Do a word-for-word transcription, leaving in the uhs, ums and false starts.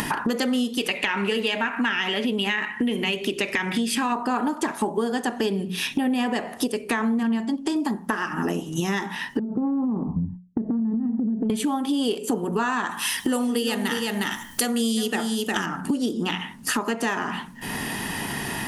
มันจะมีกิจกรรมเยอะแยะมากมายแล้วทีเนี้ยหนึ่งในกิจกรรมที่ชอบก็นอกจาก cover ก็จะเป็นแนวๆแบบกิจกรรมแนวๆเต้นๆต่างๆอะไรอย่างเงี้ยแล้วก็แต่ตอนนั้นคือมันเป็นในช่วงที่สมมุติว่าโรงเรียนน่ะจะมีแบบผู้หญิงอ่ะเขาก็จะ